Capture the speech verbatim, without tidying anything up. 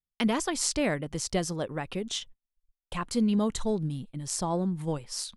And as I stared at this desolate wreckage, Captain Nemo told me in a solemn voice,